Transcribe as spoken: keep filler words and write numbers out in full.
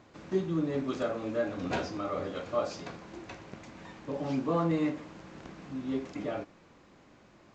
بدون گذراندن اون از مراحل خاصی به عنوان یک